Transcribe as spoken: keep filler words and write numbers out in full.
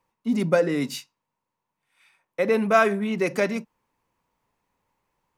ɗiɗi baleji. Eɗen mbawi wiide kadi